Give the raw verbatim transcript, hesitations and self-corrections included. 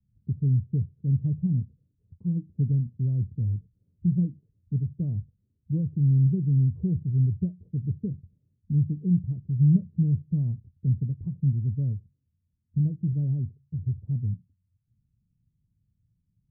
between shifts when Titanic scrapes against the iceberg. He waits with the staff, working and living in quarters in the depths of the ship, means the impact is much more stark than for the passengers above. He makes his way out of his cabin.